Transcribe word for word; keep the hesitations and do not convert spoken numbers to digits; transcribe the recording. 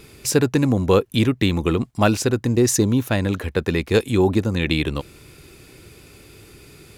മത്സരത്തിന് മുമ്പ് ഇരു ടീമുകളും മത്സരത്തിന്റെ സെമി ഫൈനൽ ഘട്ടത്തിലേക്ക് യോഗ്യത നേടിയിരുന്നു.